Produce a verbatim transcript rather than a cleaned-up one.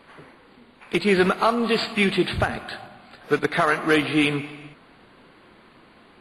It is an undisputed fact that the current regime